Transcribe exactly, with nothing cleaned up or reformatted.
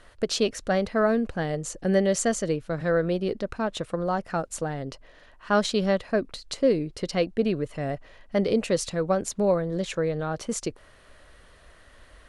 but she explained her own plans and the necessity for her immediate departure from Leichhardt's Land, how she had hoped, too, to take Biddy with her and interest her once more in literary and artistic